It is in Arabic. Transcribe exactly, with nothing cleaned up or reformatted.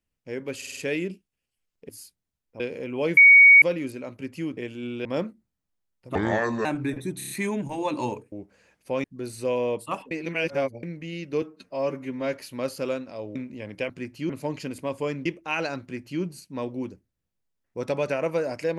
هيبقى شايل الواي فاليوز الامبليتيود تمام تمام الامبليتيود فيهم هو الار فاين بالظبط صح ام بي دوت ارج ماكس مثلا، او يعني تعمل امبليتيود فانكشن اسمها فاين، تجيب اعلى امبليتيودز موجوده، وطب هتعرفها هتلاقي